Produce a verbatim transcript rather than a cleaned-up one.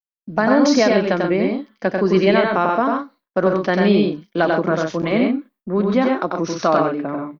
Va anunciar-li també que acudirien al Papa per obtenir la corresponent butlla apostòlica.